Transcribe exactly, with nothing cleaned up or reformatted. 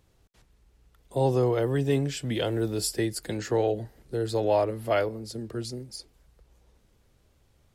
Although everything should be under the state's control, there's a lot of violence in prisons.